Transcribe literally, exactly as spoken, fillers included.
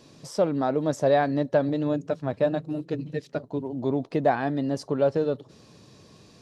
وصل المعلومة سريعا ان انت من وانت في مكانك ممكن تفتح جرو- جروب كده عام الناس كلها تقدر تخش